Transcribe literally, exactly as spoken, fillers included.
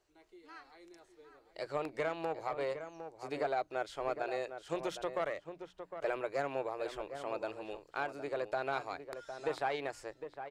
এখন গ্রাম্যভাবে যদি গেলে আপনার সমাধানে সন্তুষ্ট করে তাহলে আমরা গ্রাম্যভাবে সমাধান হবো, আর যদি গেলে তা না হয় দেশ আইন আছে।